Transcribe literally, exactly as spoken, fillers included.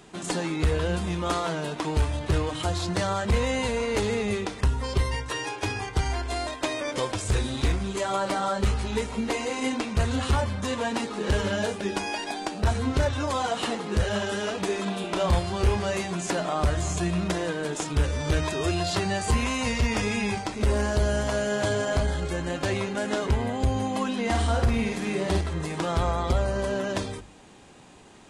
ايامي معاك وبتوحشني عليك. طب سلملي على عينيك الاتنين ده لحد ما نتقابل. مهما الواحد قابل عمره ما ينسى اعز الناس، لا ما تقولش نسيك. ياه ده انا دايما اقول يا حبيبي يا ابني معاك.